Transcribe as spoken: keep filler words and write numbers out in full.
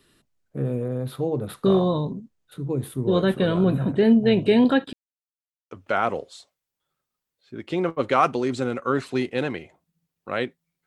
えー、そうですか。そう、すごいすそうごい、そだけどもうれはね。全然うん。原画き The battles. See, the kingdom of God believes in an earthly enemy, right?